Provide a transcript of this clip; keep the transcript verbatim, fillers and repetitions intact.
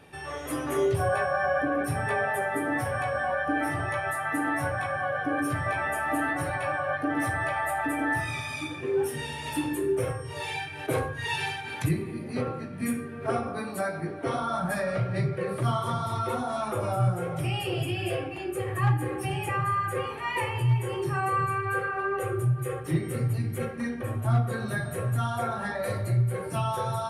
लगता है एक साथ तेरे बिन अब मेरा भी है यही हाल। एक एक दिन अब लगता है एक साथ